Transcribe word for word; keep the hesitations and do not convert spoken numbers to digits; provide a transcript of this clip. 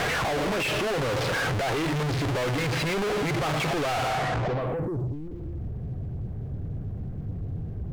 algumas turmas da rede municipal de ensino e particular, como aconteceu